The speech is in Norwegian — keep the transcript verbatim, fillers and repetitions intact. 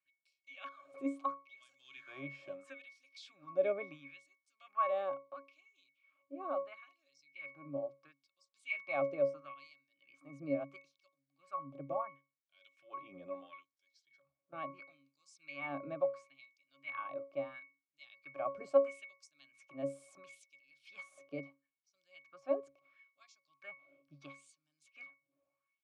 Ja, de snakker jo som refleksjoner over livet sitt. Så man bare, ok, ja, det her høres jo ikke helt normalt ut. Og spesielt det at de også da har hjemmeundervisning som gjør at de ikke omgås andre barn. Nei, de får ingen normal oppvekst, liksom. Nei, de omgås med, med voksne hele tiden, og det er jo ikke, det er jo ikke bra. Pluss at disse voksne menneskene smisker eller fjesker, som det heter på svensk, og er såkalte yes-mennesker.